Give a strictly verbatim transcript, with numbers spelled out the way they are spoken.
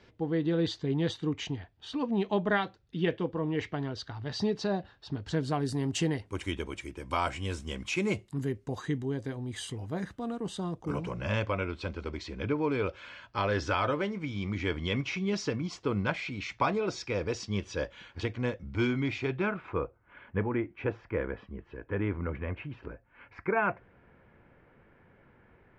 Pověděli stejně stručně. Slovní obrat, je to pro mě španělská vesnice, jsme převzali z němčiny. Počkejte, počkejte, vážně z němčiny? Vy pochybujete o mých slovech, pane Rosáku? No to ne, pane docente, to bych si nedovolil, ale zároveň vím, že v němčině se místo naší španělské vesnice řekne böhmische Dörfer, neboli české vesnice, tedy v množném čísle. Zkrát